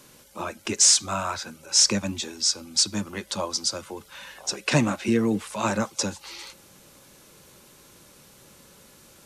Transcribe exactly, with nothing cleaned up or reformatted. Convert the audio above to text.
like Get Smart and the Scavengers and Suburban Reptiles and so forth. So he came up here all fired up to